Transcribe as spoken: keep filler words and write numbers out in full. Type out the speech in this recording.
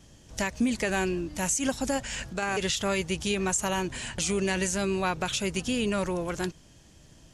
تکمیل کردن تحصیل خود به رشته‌های دیگه مثلا ژورنالیسم و بخش‌های دیگه اینا رو آوردن.